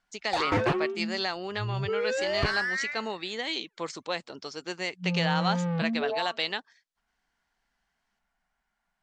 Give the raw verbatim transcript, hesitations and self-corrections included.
Música lenta, a partir de la una más o menos recién era la música movida y por supuesto, entonces te, te te quedabas, para que valga la pena,